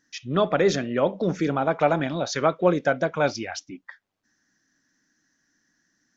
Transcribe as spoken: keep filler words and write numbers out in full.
No apareix enlloc confirmada clarament la seva qualitat d'eclesiàstic.